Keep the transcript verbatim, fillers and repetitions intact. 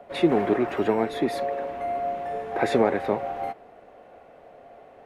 피 농도를 조정할 수 있습니다. 다시 말해서